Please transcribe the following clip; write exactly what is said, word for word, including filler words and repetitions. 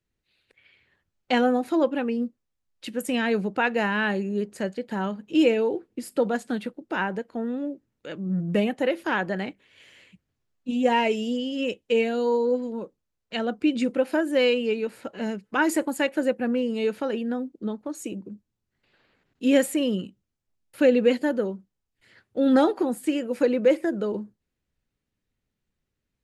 Ela não falou pra mim, tipo assim, ah, eu vou pagar e etc e tal. E eu estou bastante ocupada com, eh, bem atarefada, né? E aí eu, ela pediu pra eu fazer e aí eu, fa- eh, ah, você consegue fazer pra mim? Aí eu falei, não, não consigo. E assim, foi libertador. Um não consigo foi libertador.